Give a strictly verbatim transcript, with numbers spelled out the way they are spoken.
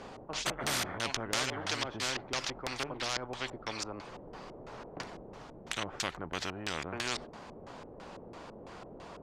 Achso, ja, da sind ja Maschinen. Ich glaube, die kommen von daher, wo wir gekommen sind. Oh fuck, eine Batterie, oder? Ja.